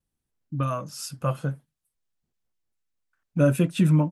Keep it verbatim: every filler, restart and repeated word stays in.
Bah, c'est parfait. Bah, effectivement.